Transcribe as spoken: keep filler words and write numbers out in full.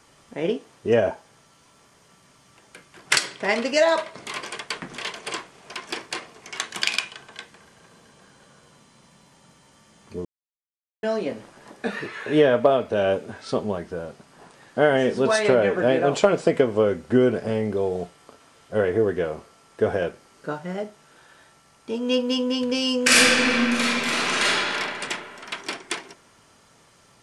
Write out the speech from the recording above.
Ready? Yeah. Time to get up. Million. Yeah, about that. Something like that. Alright, let's try it. I, I'm trying to think of a good angle. Alright, here we go. Go ahead. Go ahead. Ding, ding, ding, ding, ding.